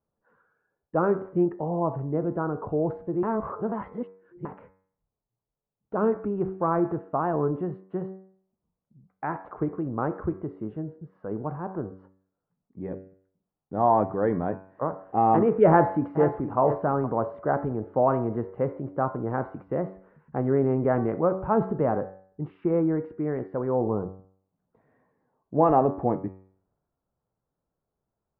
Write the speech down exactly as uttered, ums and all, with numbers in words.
Don't think, oh, I've never done a course for this. Don't be afraid to fail and just, just act quickly, make quick decisions and see what happens. Yep. No, I agree, mate. Right. Um, and if you have success with wholesaling by scrapping and fighting and just testing stuff and you have success and you're in Endgame Network, post about it and share your experience so we all learn. One other point